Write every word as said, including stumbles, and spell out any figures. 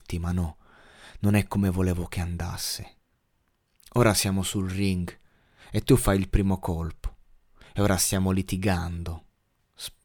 ma no, non è come volevo che andasse. Ora siamo sul ring e tu fai il primo colpo e ora stiamo litigando.